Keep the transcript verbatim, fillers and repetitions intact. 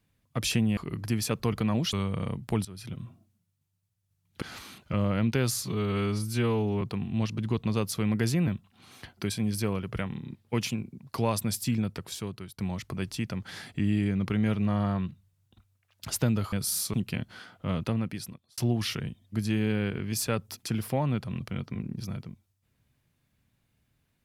общение, где висят только наушники пользователям. эм тэ эс сделал, там, может быть, год назад свои магазины. То есть они сделали прям очень классно, стильно так все. То есть ты можешь подойти там и, например, на стендах с там написано «Слушай», где висят телефоны, там, например, там, не знаю, там